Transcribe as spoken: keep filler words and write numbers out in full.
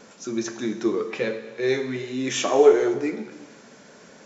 So basically we took a cab and we showered and everything.